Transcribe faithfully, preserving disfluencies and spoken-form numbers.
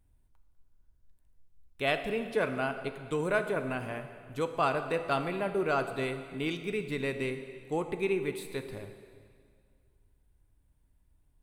Catherine ਝਰਨਾ ਇੱਕ ਦੋਹਰਾ ਝਰਨਾ ਹੈ ਜੋ ਭਾਰਤ ਦੇ ਤਾਮਿਲਨਾਡੂ ਰਾਜ ਦੇ ਨੀਲਗਿਰੀ ਜ਼ਿਲ੍ਹੇ ਦੇ ਕੋਟਗਿਰੀ ਵਿੱਚ ਸਥਿਤ ਹੈ।